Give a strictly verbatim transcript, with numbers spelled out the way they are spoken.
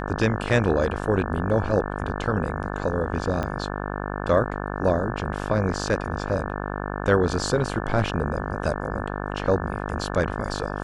The dim candlelight afforded me no help in determining the color of his eyes. Dark, large, and finely set in his head, there was a sinister passion in them at that moment which held me in spite of myself.